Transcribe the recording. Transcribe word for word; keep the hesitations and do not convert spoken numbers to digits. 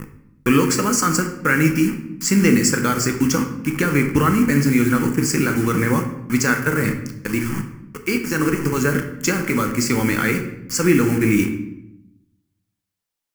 तो लोकसभा सांसद प्रणीति शिंदे ने सरकार से पूछा कि क्या वे पुरानी पेंशन योजना को फिर से लागू करने का विचार कर रहे हैं। यदि हाँ तो एक जनवरी दो हजार चार के बाद की सेवा में आए सभी लोगों के लिए